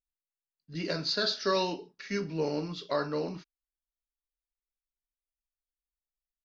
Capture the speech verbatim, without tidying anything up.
The ancestral pueblones are known